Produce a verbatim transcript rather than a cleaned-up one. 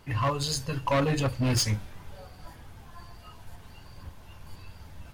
It houses the College of Nursing.